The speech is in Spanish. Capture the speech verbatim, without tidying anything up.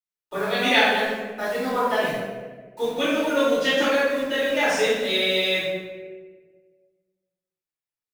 Bueno, pues mira, partiendo por tareas. Concuerdo con los muchachos acá el comentario que hacen. eh,